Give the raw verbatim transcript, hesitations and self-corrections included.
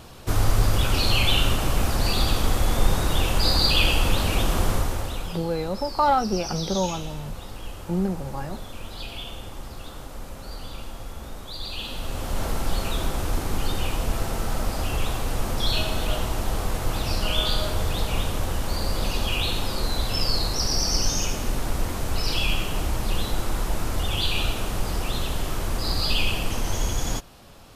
뭐예요? 손가락이 안 들어가는, 없는 건가요?